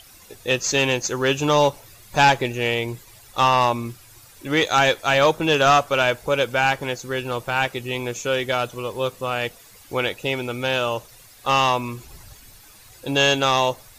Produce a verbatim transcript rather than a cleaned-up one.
it's in its original packaging. Um, we, I, I opened it up, but I put it back in its original packaging to show you guys what it looked like when it came in the mail. Um, and then I'll